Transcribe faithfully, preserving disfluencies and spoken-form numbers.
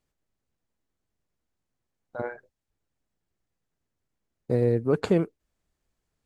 Evet. Ee, bakayım.